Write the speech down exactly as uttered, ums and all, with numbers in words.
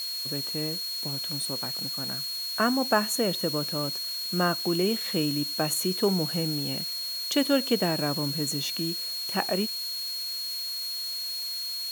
رابطه باهاتون صحبت میکنم. اما بحث ارتباطات مقوله خیلی بسیط و مهمیه. چطور که در روانپزشکی تعریف